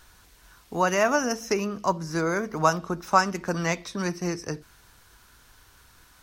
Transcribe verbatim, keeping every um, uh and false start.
Whatever the thing observed, one could find a connection with his